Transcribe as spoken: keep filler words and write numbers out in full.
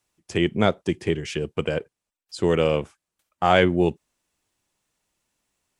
dictate, not dictatorship, but that sort of I will